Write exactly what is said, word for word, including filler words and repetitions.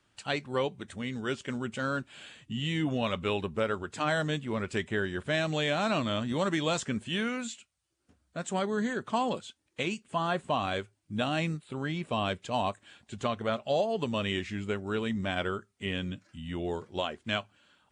tightrope between risk and return. You want to build a better retirement. You want to take care of your family. I don't know. You want to be less confused? That's why we're here. Call us. eight five five, nine three five, talk to talk about all the money issues that really matter in your life. Now,